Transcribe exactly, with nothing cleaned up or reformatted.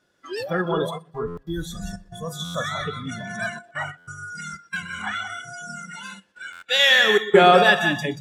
The third one is for fearsome. So let's just start picking these ones up. There we go. That didn't take